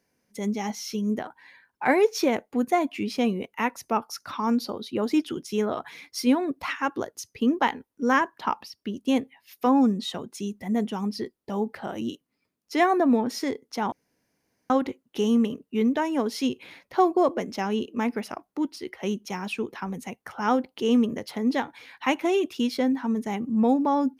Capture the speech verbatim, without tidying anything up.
增加新的，而且不再局限于 Xbox consoles 游戏主机了，使用 tablets 平板、laptops 笔电、phone 手机等等装置都可以。这样的模式叫 Cloud Gaming 云端游戏。透过本交易 Microsoft 不只可以加速他们在 Cloud Gaming 的成长，还可以提升他们在 Mobile